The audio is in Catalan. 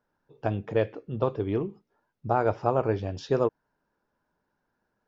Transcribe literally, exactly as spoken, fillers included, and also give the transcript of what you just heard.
Tancred d'Hauteville va agafar la regència del